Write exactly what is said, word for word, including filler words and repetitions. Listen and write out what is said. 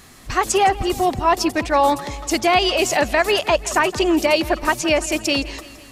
Pattaya People Party Patrol. Today is a very exciting day for Pattaya City.